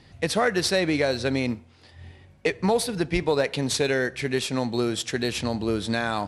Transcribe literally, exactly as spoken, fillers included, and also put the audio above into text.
It's hard to say because, I mean, it, most of the people that consider traditional blues traditional blues now